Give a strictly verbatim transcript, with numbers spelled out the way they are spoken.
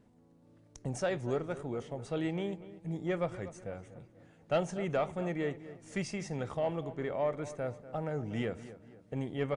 en sy woorde gehoorsaam, sal jy nie in die ewigheid sterf nie. Dan sal die dag wanneer jy fisies en liggaamlik op hierdie aarde sterf, aanhou leef in die ewigheid.